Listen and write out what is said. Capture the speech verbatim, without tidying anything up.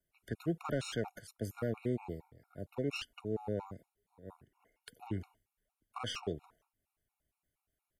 Петру Порошенко с поздравлениями о том, что пошел